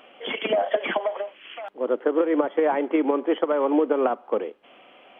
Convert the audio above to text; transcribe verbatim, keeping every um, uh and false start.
সেটি আসলে সমগ্র গত ফেব্রুয়ারি মাসে আইনটি মন্ত্রিসভায় অনুমোদন লাভ করে।